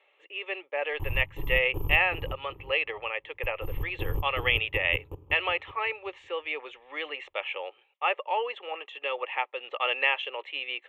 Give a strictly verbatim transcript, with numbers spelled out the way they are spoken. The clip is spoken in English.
Even better the next day, and a month later when I took it out of the freezer on a rainy day. And my time with Sylvia was really special. I've always wanted to know what happens on a national T V